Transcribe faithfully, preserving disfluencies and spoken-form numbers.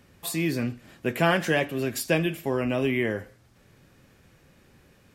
season, the contract was extended for another year.